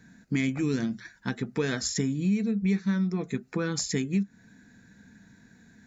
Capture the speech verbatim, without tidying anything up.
me ayudan a que pueda seguir viajando, a que pueda seguir